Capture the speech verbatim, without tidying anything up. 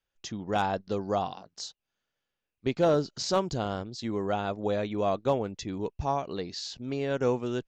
to ride the rods. Because sometimes you arrive where you are going to partly smeared over the